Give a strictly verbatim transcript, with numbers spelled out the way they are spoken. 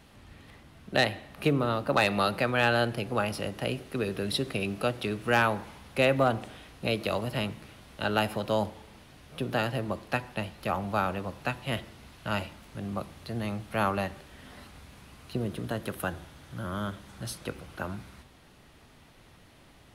Đây, khi mà các bạn mở camera lên thì các bạn sẽ thấy cái biểu tượng xuất hiện có chữ Browse kế bên ngay chỗ cái thằng à, Live Photo. Chúng ta có thể bật tắt đây, chọn vào để bật tắt ha. Rồi mình bật tính năng Browse lên. Khi mà chúng ta chụp hình đó, nó sẽ chụp một tấm.